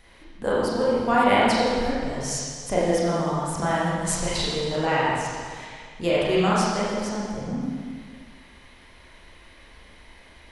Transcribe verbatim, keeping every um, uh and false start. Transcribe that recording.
"Those wouldn't quite answer the purpose," said his mamma, smiling especially the last. "Yet we must think of something."